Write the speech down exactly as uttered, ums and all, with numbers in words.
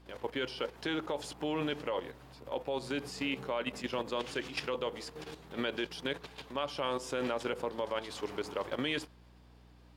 Po pierwsze, tylko wspólny projekt opozycji, koalicji rządzącej i środowisk medycznych ma szansę na zreformowanie służby zdrowia. My jest